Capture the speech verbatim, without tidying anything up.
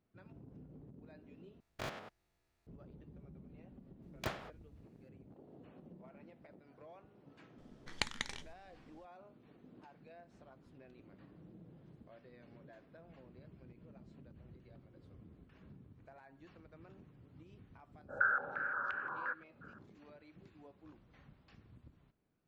enam bulan Juni dua hidup teman-teman ya. Kilometer dua puluh tiga ribu. Warnanya pattern brown. Kita jual harga seratus sembilan puluh lima. Kalau ada yang mau datang, mau lihat, mau nego, langsung datang di Armada Solo. Kita lanjut teman-teman di Avanza D-Matic dua ribu dua puluh.